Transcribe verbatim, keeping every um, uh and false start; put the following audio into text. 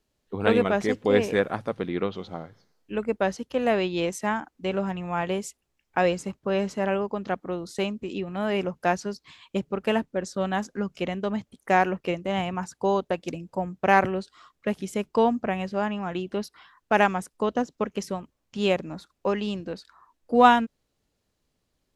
Es un Lo que animal pasa que es puede que, ser hasta peligroso, ¿sabes? lo que pasa es que la belleza de los animales a veces puede ser algo contraproducente y uno de los casos es porque las personas los quieren domesticar, los quieren tener de mascota, quieren comprarlos, pero aquí se compran esos animalitos para mascotas porque son tiernos o lindos.